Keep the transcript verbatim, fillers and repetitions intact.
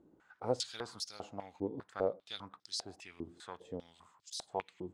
Аз харесвам страшно много това тяхното присъствие в социума, в обществото,